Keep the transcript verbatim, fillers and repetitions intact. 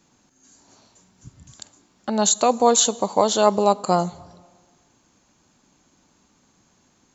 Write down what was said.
а на что больше похожи облака